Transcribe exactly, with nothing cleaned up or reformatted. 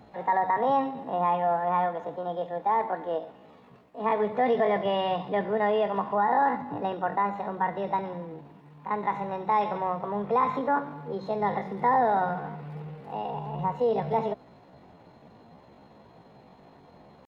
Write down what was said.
Disfrutarlo también, es algo, es algo que se tiene que disfrutar porque es algo histórico lo que, lo que uno vive como jugador, la importancia de un partido tan, tan trascendental como, como un clásico, y yendo al resultado, eh, es así, los clásicos.